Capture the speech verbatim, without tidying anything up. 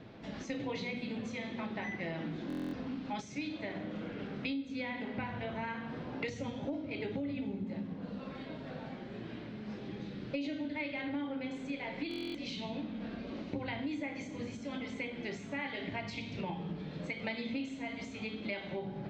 ce projet qui nous tient tant à cœur. Ensuite, Bintia nous parlera de son groupe et de Bollywood. Et je voudrais également remercier la ville de Dijon pour la mise à disposition de cette salle gratuitement, cette magnifique salle du Cédric Clairvaux.